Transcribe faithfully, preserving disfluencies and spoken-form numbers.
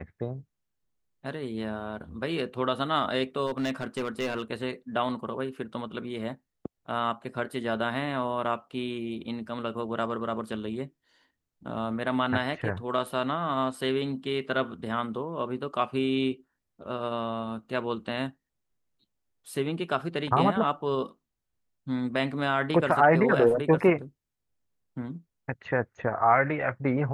देखते हैं। अरे यार भाई थोड़ा सा ना, एक तो अपने खर्चे वर्चे हल्के से डाउन करो भाई, फिर तो मतलब ये है अ, आपके खर्चे ज़्यादा हैं और आपकी इनकम लगभग बराबर बराबर चल रही है। अ, मेरा मानना है कि अच्छा। थोड़ा सा ना सेविंग की तरफ ध्यान दो। अभी तो काफ़ी क्या बोलते हैं, सेविंग के काफ़ी तरीके हाँ हैं। मतलब आप हम्म, बैंक में आरडी कुछ कर सकते हो, आइडिया दो यार, एफडी कर क्योंकि सकते हो। हम्म। अच्छा अच्छा, आर डी एफ डी